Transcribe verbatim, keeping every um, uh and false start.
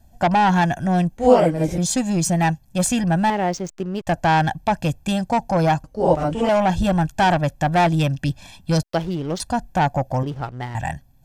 maahan noin puolen metrin syvyisenä ja silmämääräisesti mitataan pakettien kokoja. Kuopan tulee olla hieman tarvetta väljempi, jotta hiillos kattaa koko lihamäärän.